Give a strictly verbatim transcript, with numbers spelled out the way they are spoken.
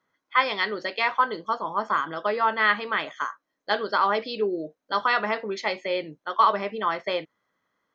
ถ้าอย่างนั้นหนูจะแก้ข้อหนึ่งข้อสองข้อสามแล้วก็ย่อหน้าให้ใหม่ค่ะแล้วหนูจะเอาให้พี่ดูแล้วค่อยเอาไปให้คุณวิชัยเซ็นแล้วก็เอาไปให้พี่น้อยเซ็น